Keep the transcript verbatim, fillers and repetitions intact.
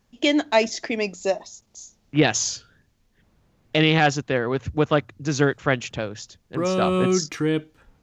Vegan ice cream exists. Yes. And he has it there with, with like dessert French toast and Road stuff. Road trip.